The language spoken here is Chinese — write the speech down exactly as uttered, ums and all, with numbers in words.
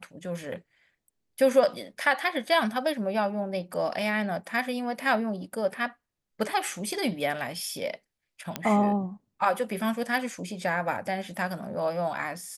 图，就是就是说他他是这样，他为什么要用那个 A I 呢？他是因为他要用一个他不太熟悉的语言来写程序。哦。啊，就比方说他是熟悉 Java，但是他可能要用 S